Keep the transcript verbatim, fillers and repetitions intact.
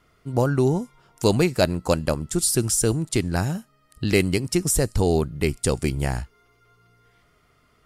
Bó lúa vừa mới gặt còn đọng chút sương sớm trên lá, lên những chiếc xe thồ để trở về nhà.